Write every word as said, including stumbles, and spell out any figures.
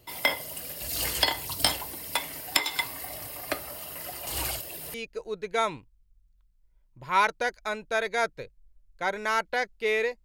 उद्गम भारतक अंतर्गत कर्नाटक केर